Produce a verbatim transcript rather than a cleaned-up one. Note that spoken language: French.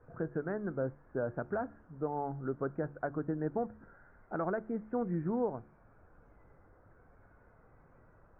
Cette semaine, bah, ça a sa place dans le podcast À côté de mes pompes. Alors la question du jour,